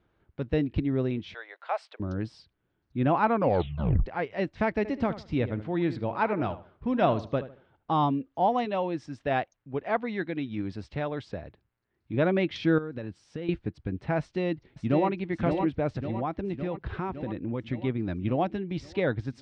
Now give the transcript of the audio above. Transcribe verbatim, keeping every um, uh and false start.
but then can you really insure your customers? You know, I don't know. I, in fact, I did talk to T F N four years ago. I don't know. Who knows? But um, all I know is, is that whatever you're going to use, as Taylor said, you got to make sure that it's safe, it's been tested. You don't want to give your customers best if you want them to feel confident in what you're giving them. You don't want them to be scared because it's